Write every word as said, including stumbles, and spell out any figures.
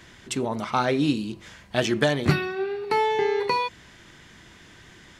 to on the high E as you're bending.